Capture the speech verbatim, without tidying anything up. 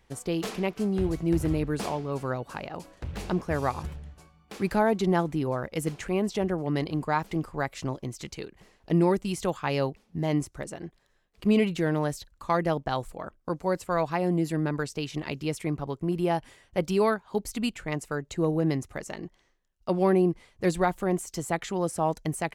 the state, connecting you with news and neighbors all over Ohio. I'm Claire Roth. Rikara Janelle Dior is a transgender woman in Grafton Correctional Institute, a Northeast Ohio men's prison. Community journalist Cardell Belfour reports for Ohio newsroom member station IdeaStream Public Media that Dior hopes to be transferred to a women's prison. A warning, there's reference to sexual assault and sexual